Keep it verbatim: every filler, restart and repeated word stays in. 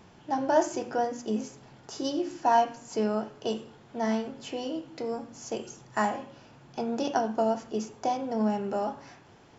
number sequence is T five zero eight nine three two six I and date of birth is ten November